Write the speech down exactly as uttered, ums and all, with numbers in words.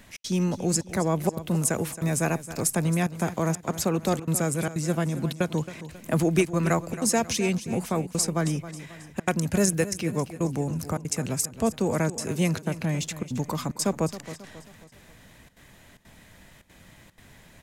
Kim uzyskała wotum zaufania za raport o stanie miasta oraz absolutorium za zrealizowanie budżetu w ubiegłym roku. Za przyjęciem uchwał głosowali radni prezydenckiego klubu Koalicja dla Sopotu oraz większa część klubu Kocham Sopot.